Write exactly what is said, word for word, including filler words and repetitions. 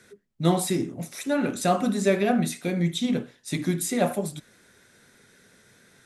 Non, c'est, au final, c'est un peu désagréable, mais c'est quand même utile. C'est que, tu sais, à force